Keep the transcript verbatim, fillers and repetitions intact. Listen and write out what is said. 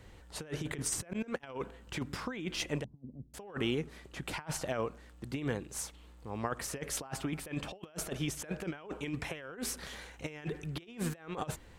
so that he could send them out to preach and to have authority to cast out the demons. Well, Mark six last week then told us that he sent them out in pairs and gave them authority